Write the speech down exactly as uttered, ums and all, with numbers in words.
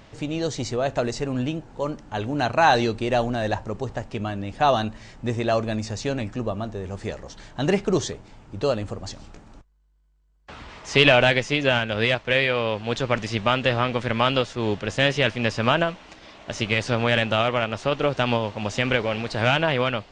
Definido si se va a establecer un link con alguna radio, que era una de las propuestas que manejaban desde la organización el Club Amante de los Fierros. Andrés Cruce y toda la información. Sí, la verdad que sí, ya en los días previos muchos participantes van confirmando su presencia el fin de semana, así que eso es muy alentador para nosotros, estamos como siempre con muchas ganas y bueno,